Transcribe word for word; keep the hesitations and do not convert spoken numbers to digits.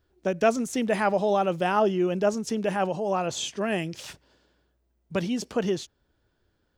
that doesn't seem to have a whole lot of value and doesn't seem to have a whole lot of strength, but he's put his